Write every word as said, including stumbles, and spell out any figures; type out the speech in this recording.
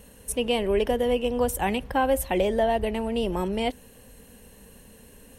ގެން ރުޅިގަދަވެގެން ގޮސް އަނެއްކާވެސް ހަޅިއެއްލަވައި ގަނެވުނީ މަންމައަށް